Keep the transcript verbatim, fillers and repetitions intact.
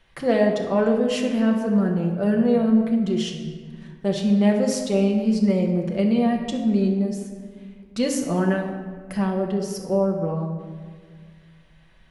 Claire, Oliver should have the money only on condition that he never stain his name with any act of meanness, dishonour, cowardice, or wrong.